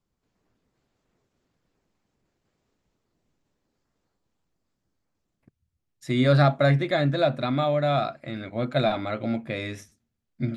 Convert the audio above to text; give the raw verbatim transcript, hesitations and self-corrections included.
Sí, o sea, prácticamente la trama ahora en el juego de calamar como que es